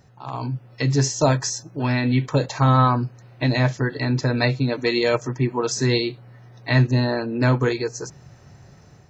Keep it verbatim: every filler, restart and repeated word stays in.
Um, it just sucks when you put time and effort into making a video for people to see, and then nobody gets to see.